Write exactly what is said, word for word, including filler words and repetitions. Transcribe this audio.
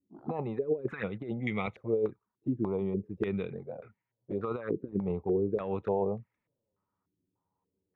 那你在外站有艳遇吗？除了机组人员之间的那个，比如说在在美国、在欧洲。